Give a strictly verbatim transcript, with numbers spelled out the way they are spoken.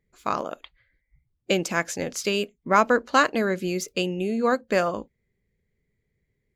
followed. In Tax Note State, Robert Platner reviews a New York bill